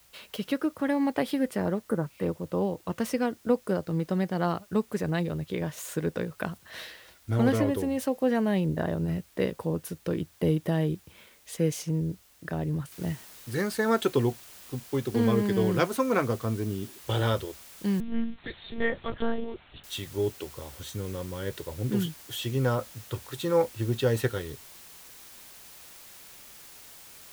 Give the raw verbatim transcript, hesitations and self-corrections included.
結局これをまた樋口はロックだっていうことを私がロックだと認めたらロックじゃないような気がするというか、なるほどなるほど。私別にそこじゃないんだよねってこうずっと言っていたい精神がありますね。前線はちょっとロックっぽいところもあるけど、うんラブソングなんかは完全にバラード、うんいちごとか星の名前とか本当不うん思議な独自の樋口愛世界